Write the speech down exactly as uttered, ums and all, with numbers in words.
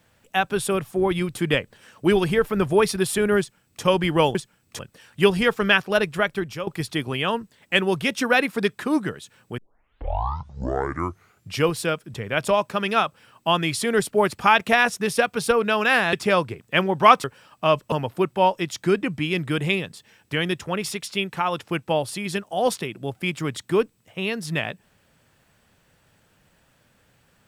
episode for you today. We will hear from the voice of the Sooners, Toby Rowland. You'll hear from Athletic Director Joe Castiglione, and we'll get you ready for the Cougars with writer Joseph Day. That's all coming up on the Sooner Sports Podcast, this episode known as The Tailgate. And we're brought to you of Oklahoma football. It's good to be in good hands. During the twenty sixteen college football season, Allstate will feature its Good Hands Net